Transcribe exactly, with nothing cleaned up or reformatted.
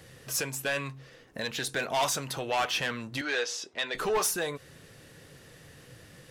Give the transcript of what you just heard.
since then, and it's just been awesome to watch him do this. And the coolest thing